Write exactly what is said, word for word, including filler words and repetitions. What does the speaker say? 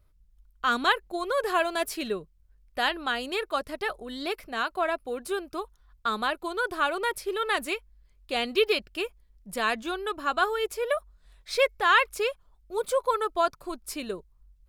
আমার কোনও ধারণা ছিল, তার মাইনের কথাটা উল্লেখ না করা পর্যন্ত আমার কোনও ধারণা ছিল না যে ক্যান্ডিডেটকে যার জন্য ভাবা হয়েছিল সে তার চেয়ে উঁচু কোনও পদ খুঁজছিল!